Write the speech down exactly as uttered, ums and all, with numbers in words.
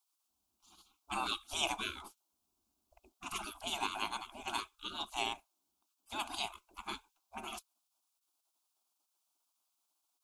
มันหลอกพี่หรือเปล่าถ้าหลอกพี่หรืออะไรกันพี่ก็แบบเออโอเคคิดว่าแพง